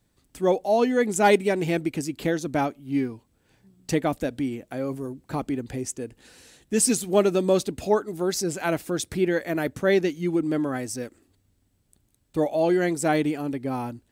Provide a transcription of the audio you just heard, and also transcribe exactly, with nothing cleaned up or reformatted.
Throw all your anxiety on him because he cares about you. Take off that B. I over copied and pasted. This is one of the most important verses out of First Peter, and I pray that you would memorize it. Throw all your anxiety onto God